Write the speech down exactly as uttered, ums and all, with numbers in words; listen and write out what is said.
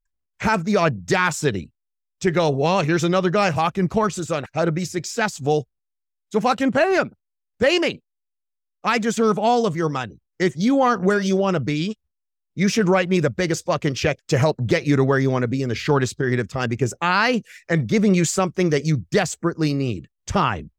have the audacity to go, well, here's another guy hawking courses on how to be successful. So fucking pay him. Pay me. I deserve all of your money. If you aren't where you want to be, you should write me the biggest fucking check to help get you to where you want to be in the shortest period of time, because I am giving you something that you desperately need. Time.